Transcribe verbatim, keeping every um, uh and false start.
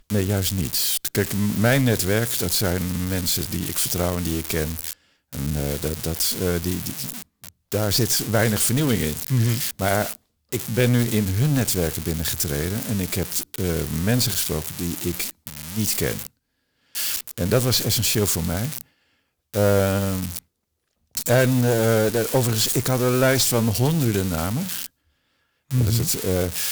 Nee, juist niet. Kijk, mijn netwerk, dat zijn mensen die ik vertrouw en die ik ken. En uh, dat, dat, uh, die, die, daar zit weinig vernieuwing in. Mm-hmm. Maar ik ben nu in hun netwerken binnengetreden en ik heb uh, mensen gesproken die ik niet ken. En dat was essentieel voor mij. Uh, en uh, de, overigens, ik had een lijst van honderden namen. Mm-hmm. Dat is het, uh,